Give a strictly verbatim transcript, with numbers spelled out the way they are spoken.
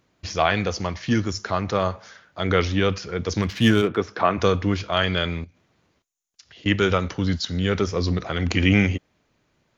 sein, dass man viel riskanter engagiert, dass man viel riskanter durch einen Hebel dann positioniert ist, also mit einem geringen Hebel